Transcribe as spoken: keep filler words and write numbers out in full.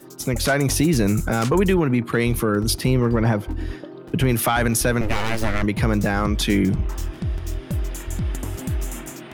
it's an exciting season. Uh, but we do want to be praying for this team. We're going to have between five and seven guys that are going to be coming down to